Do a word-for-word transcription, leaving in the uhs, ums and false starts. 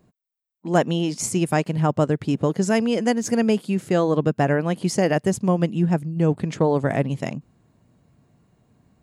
let me see if I can help other people. Because, I mean, then it's going to make you feel a little bit better. And like you said, at this moment, you have no control over anything.